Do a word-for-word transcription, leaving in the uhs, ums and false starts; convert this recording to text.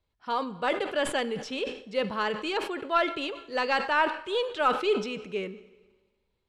हम बड्ड प्रसन्न छी जे भारतीय फुटबॉल टीम लगातार तीन ट्रॉफी जीत गेल।